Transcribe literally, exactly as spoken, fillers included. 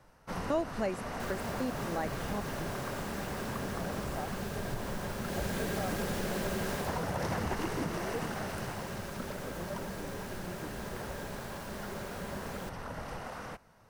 No place for people like home.